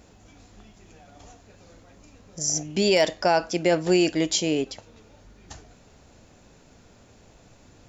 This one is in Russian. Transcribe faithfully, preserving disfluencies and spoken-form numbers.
сбер как тебя выключить